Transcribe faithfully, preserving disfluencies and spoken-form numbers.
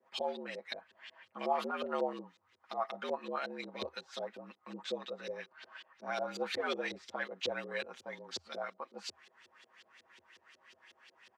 Paulmaker. Now, I've never known, I don't know anything about this site until today. Uh, there's a few of these type of generator things, uh, but this